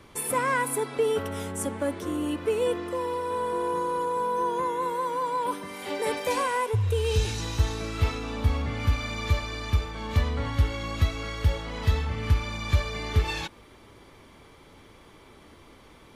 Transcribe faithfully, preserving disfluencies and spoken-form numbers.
Sasabik sa pag-ibig ko na darating.